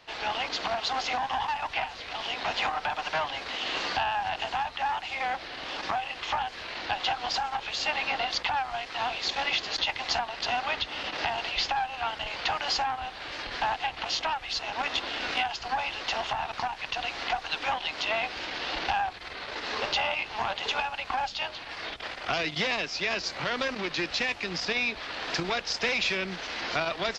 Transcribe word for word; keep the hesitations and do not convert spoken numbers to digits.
Buildings, perhaps it was the old Ohio Gas building, but you'll remember the building. Uh, and I'm down here, right in front. Uh, General Sarnoff is sitting in his car right now. He's finished his chicken salad sandwich, and he started on a tuna salad uh, and pastrami sandwich. He has to wait until five o'clock until he can come in the building, Jay. Um, Jay, what, did you have any questions? Uh, yes, yes. Herman, would you check and see to what station, uh, what